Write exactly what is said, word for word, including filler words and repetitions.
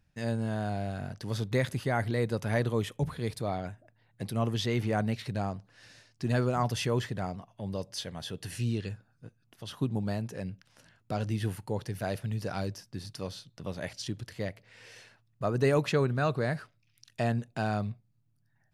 En uh, toen was het dertig jaar geleden dat de Hydro's opgericht waren. En toen hadden we zeven jaar niks gedaan. Toen hebben we een aantal shows gedaan om dat zeg maar, zo te vieren. Het was een goed moment en Paradiso verkocht in vijf minuten uit. Dus het was, het was echt super te gek. Maar we deden ook show in de Melkweg. En um,